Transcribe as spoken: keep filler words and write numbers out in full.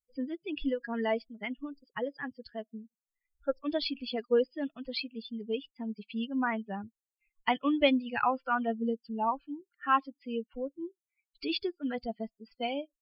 Mit dem siebzehn Kilogramm leichten Rennhund ist alles anzutreffen. Trotz unterschiedlicher Größe und unterschiedlichen Gewichts haben sie viel gemeinsam. Ein unbändiger, ausdauernder Wille zum Laufen, harte, zähe Pfoten, dichtes und wetterfestes Fell,